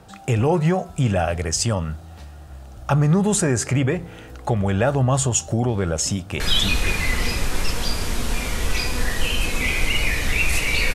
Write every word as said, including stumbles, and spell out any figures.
El odio y la agresión a menudo se describe como el lado más oscuro de la psique.